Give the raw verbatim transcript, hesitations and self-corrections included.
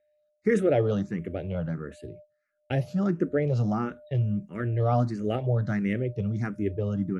Here's what I really think about neurodiversity. I feel like the brain is a lot, and our neurology is a lot more dynamic than we have the ability to